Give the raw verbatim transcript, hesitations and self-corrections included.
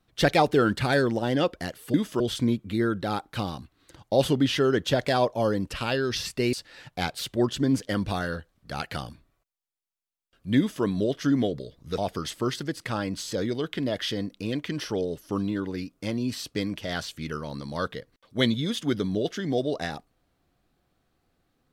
Check out their entire lineup at full sneak gear dot com. Also be sure to check out our entire state at sportsmans empire dot com. New from Moultrie Mobile that offers first-of-its-kind cellular connection and control for nearly any spin cast feeder on the market. When used with the Moultrie Mobile app,